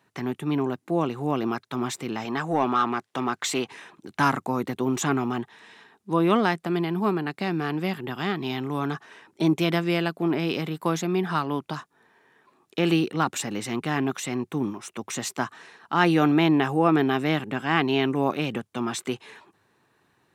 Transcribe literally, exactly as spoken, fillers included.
selittänyt minulle puolihuolimattomasti lähinnä huomaamattomaksi tarkoitetun sanoman. Voi olla, että menen huomenna käymään Verderäänien luona, en tiedä vielä, kun ei erikoisemmin haluta. Eli lapsellisen käännöksen tunnustuksesta. Aion mennä huomenna Verderäänien luo ehdottomasti.